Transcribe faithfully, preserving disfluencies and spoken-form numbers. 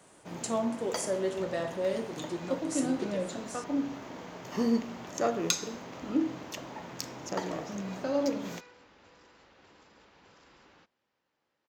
Tom thought so little about her that he did not perceive the difference. 짜증 있어? 응? 짜증 없어.